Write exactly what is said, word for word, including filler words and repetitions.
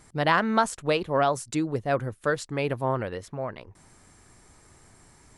Madame must wait or else do without her first maid of honor this morning.